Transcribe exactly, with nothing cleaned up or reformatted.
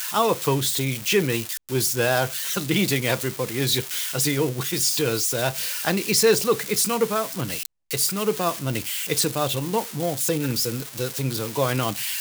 Our postie, Jimmy, was there leading everybody, as, you, as he always does there. And he says, look, it's not about money. It's not about money. It's about a lot more things than the things that are going on.